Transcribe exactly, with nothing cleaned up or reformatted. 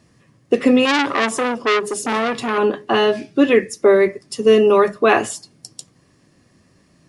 The commune also includes the smaller town of Budersburg to the northwest.